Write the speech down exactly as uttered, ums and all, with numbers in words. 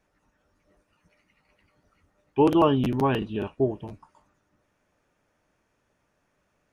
不断与外界互动